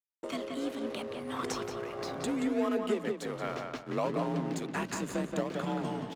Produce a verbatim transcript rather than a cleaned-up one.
They'll even get naughty for it. Do you want to give it to her? Log on to axe effect dot com.